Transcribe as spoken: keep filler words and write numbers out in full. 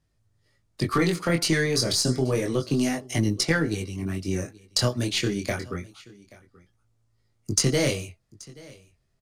The creative criteria is our simple way of looking at and interrogating an idea to help make sure you got a great one. And today,